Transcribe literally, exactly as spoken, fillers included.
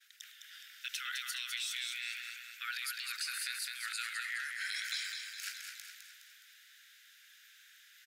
The targets will be shooting are these boxes and boards over here.